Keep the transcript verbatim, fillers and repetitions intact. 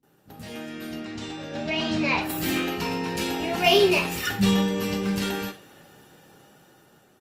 Uranus. Uranus.